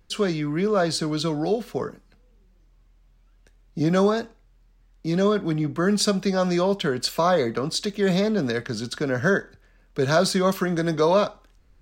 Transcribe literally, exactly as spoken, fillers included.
This way you realize there was a role for it. You know what? You know what? When you burn something on the altar, it's fire. Don't stick your hand in there because it's going to hurt. But how's the offering going to go up?